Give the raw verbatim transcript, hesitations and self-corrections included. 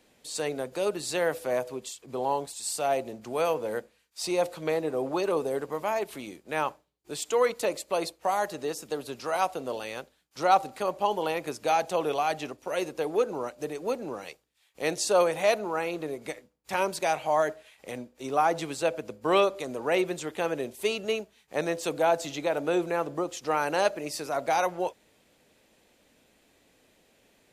saying, now go to Zarephath, which belongs to Sidon, and dwell there. See, I've commanded a widow there to provide for you. Now, the story takes place prior to this, that there was a drought in the land. Drought had come upon the land because God told Elijah to pray that there wouldn't that it wouldn't rain. And so it hadn't rained, and it got, times got hard, and Elijah was up at the brook, and the ravens were coming and feeding him. And then so God says, you got to move now, the brook's drying up. And he says, I've got to...